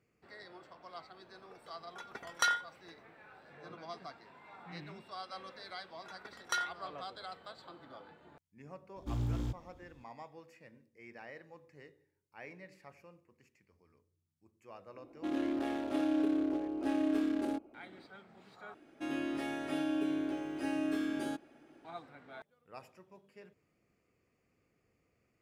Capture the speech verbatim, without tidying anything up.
এবং সকল আসামি যেন উচ্চ আদালতের সর্বোচ্চ শাস্তি যেন বহাল থাকে, যেন উচ্চ আদালতে রায় বহাল থাকে, সেটা আফরান ফাহাদের আত্মার শান্তি পাবে। নিহত আফরান ফাহাদের মামা বলছেন, এই রায়ের মধ্যে আইনের শাসন প্রতিষ্ঠিত হলো, উচ্চ আদালতেও আইনের শাসন প্রতিষ্ঠা বহাল থাকবে। রাষ্ট্রপক্ষের